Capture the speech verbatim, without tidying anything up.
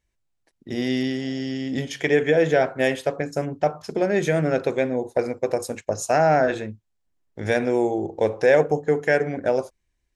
E a gente queria viajar. E a gente está pensando, tá se planejando, né? Tô vendo, fazendo cotação de passagem, vendo hotel, porque eu quero. Ela